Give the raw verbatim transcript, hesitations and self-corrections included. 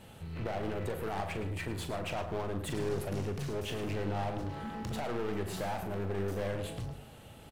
Got, you know, different options between Smart Shop one and two, if I needed a tool change or not, and just had a really good staff and everybody were there, just